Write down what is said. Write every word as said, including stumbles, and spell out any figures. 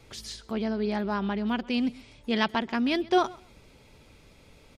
Collado Villalba, Mario Martín. Y el aparcamiento